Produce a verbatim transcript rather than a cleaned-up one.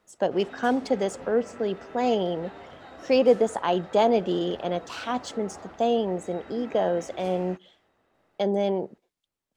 But we've come to this earthly plane, created this identity and attachments to things and egos and and then